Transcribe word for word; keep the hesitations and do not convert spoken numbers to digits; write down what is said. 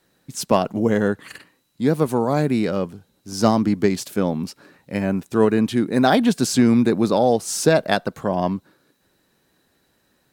spot where you have a variety of zombie-based films and throw it into, and I just assumed it was all set at the prom.